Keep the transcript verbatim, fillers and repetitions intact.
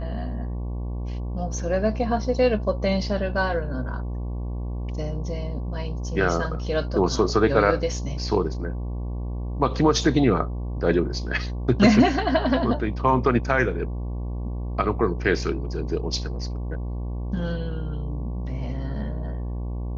えー、もうそれだけ走れるポテンシャルがあるなら、全然毎日に、いやさんキロでともそ、かそれか余裕ら、ですね。そうですね。まあ気持ち的には大丈夫ですね。本当に、本当に怠惰で、あの頃のペースよりも全然落ちてますけどね。うん。